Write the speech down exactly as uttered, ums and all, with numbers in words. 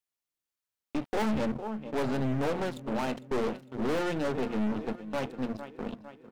Before him was an enormous white horse. Rearing over him was a frightening scream.